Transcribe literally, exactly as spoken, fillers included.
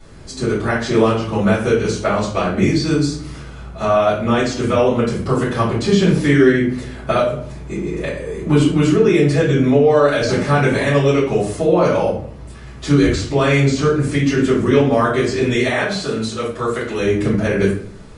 to the praxeological method espoused by Mises, uh, Knight's development of perfect competition theory uh, was, was really intended more as a kind of analytical foil to explain certain features of real markets in the absence of perfectly competitive